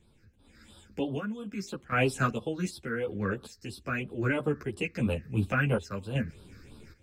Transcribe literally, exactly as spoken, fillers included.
But one would be surprised how the Holy Spirit works despite whatever predicament we find ourselves in.